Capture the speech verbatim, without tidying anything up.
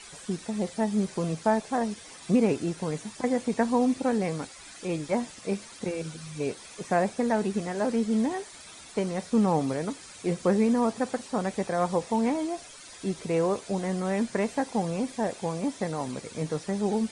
Payasitas, esa es mi funifa, ¿sabes? Mire, y con esas payasitas hubo un problema. Ellas, este, eh, sabes que la original, la original tenía su nombre, ¿no? Y después vino otra persona que trabajó con ella y creó una nueva empresa con esa, con ese nombre. Entonces hubo un